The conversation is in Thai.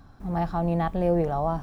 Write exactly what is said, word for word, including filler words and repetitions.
ทำไมคราวนี้นัดเร็วอีกแล้วอะ